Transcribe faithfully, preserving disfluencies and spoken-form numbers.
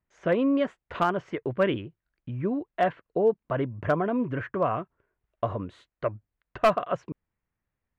सैन्यस्थानस्य उपरि you F O परिभ्रमणं दृष्ट्वा अहं स्तब्धः अस्मि।